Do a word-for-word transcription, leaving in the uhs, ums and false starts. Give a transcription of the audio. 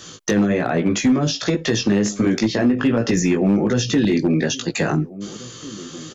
Der neue Eigentümer strebte schnellstmöglich eine Privatisierung oder Stilllegung der Strecke an.